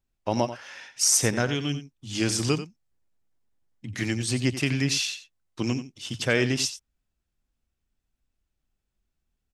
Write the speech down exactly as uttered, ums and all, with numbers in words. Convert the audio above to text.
Ama senaryonun yazılım, günümüze getiriliş, bunun hikayeleş